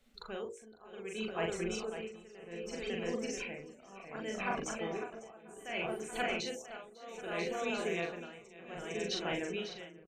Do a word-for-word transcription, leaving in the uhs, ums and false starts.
Quilts and other relief items to people whose homes are uninhabitable, safe, temperatures below freezing overnight in the Western China region.